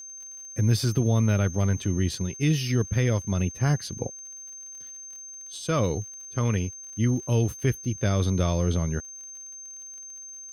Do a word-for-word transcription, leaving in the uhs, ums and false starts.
and this is the one that I've run into recently, is your payoff money taxable? So, Tony, you owe fifty thousand dollars on your